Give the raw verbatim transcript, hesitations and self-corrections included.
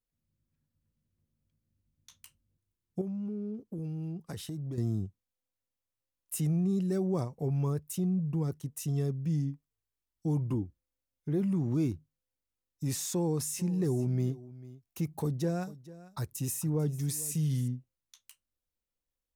ó mú ohun àṣegbẹ̀yìn tí ní lẹ́wà ọmọ tí ń dún akitiyan bíi odò rélùwéè ìsọ̀ sílẹ̀ omi kíkọjá àti síwájú sí i.